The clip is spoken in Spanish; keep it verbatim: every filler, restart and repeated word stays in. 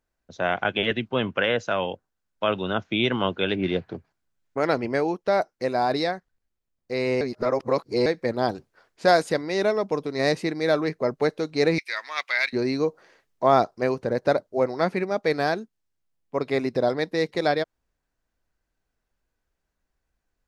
O sea, ¿a qué tipo de empresa o, o alguna firma o qué elegirías tú? Bueno, a mí me gusta el área eh, militar o pro- eh, penal. O sea, si a mí me dieran la oportunidad de decir, mira Luis, ¿cuál puesto quieres y te vamos a pagar? Yo digo, ah, me gustaría estar o en una firma penal, porque literalmente es que el área